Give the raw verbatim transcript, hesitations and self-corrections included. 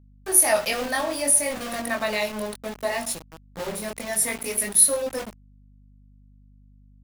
do céu, eu não ia servir para trabalhar em mundo corporativo. Hoje eu tenho a certeza absoluta